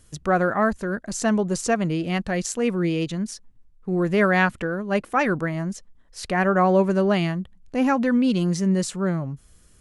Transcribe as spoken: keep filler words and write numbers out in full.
His brother Arthur assembled the seventy anti-slavery agents, who were thereafter, like firebrands, scattered all over the land. They held their meetings in this room.